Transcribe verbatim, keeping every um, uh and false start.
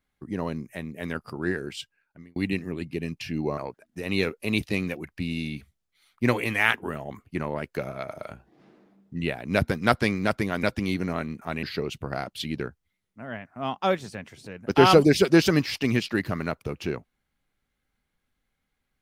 you know, and, and, and their careers. I mean, we didn't really get into uh, any of anything that would be, you know, in that realm, you know, like, uh, yeah, nothing, nothing, nothing on, nothing even on, on in shows perhaps either. All right. Well, I was just interested. But there's, um, so, there's, there's some interesting history coming up though, too.